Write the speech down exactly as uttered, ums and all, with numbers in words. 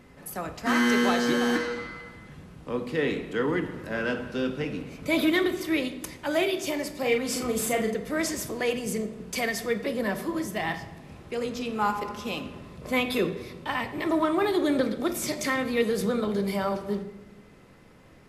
So attractive, was she? Okay, Durward, uh, that's uh, Peggy. Thank you. Number three, a lady tennis player recently said that the purses for ladies in tennis weren't big enough. Who was that? Billie Jean Moffitt King. Thank you. Uh, number one, when are the Wimbledon, what time of year is Wimbledon held? The